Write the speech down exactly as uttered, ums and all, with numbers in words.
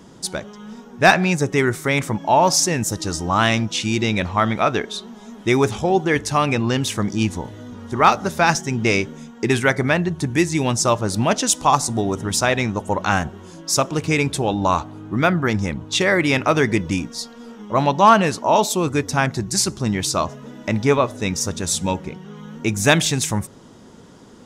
That means that they refrain from all sins such as lying, cheating, and harming others. They withhold their tongue and limbs from evil. Throughout the fasting day, it is recommended to busy oneself as much as possible with reciting the Quran, supplicating to Allah, remembering Him, charity, and other good deeds. Ramadan is also a good time to discipline yourself and give up things such as smoking. Exemptions from